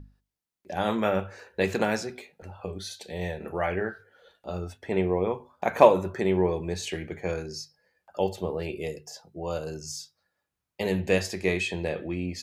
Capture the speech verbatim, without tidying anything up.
I'm uh, Nathan Isaac, the host and writer of Pennyroyal. I call it the Pennyroyal Mystery because ultimately it was an investigation that we